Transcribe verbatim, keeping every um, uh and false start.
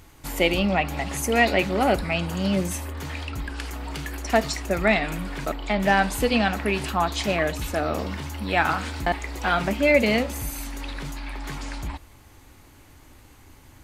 sitting like next to it. Like look, my knees touch the rim, and I'm sitting on a pretty tall chair, so yeah. Um, but here it is.